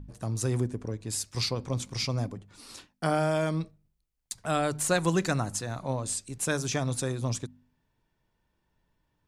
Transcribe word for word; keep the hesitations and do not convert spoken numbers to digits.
там заявити про якесь, про що, про, про що-небудь. Е, е, це велика нація, ось, і це, звичайно, це, знову ж таки,